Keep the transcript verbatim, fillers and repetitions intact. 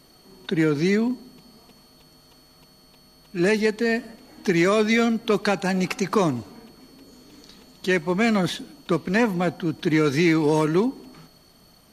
τριωδίου λέγεται τριώδιον το κατανυκτικόν, και επομένως το πνεύμα του τριωδίου όλου